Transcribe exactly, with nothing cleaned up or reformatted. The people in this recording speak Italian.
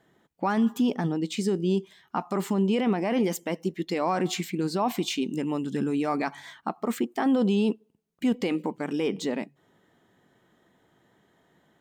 Quanti hanno deciso di approfondire magari gli aspetti più teorici, filosofici del mondo dello yoga, approfittando di più tempo per leggere.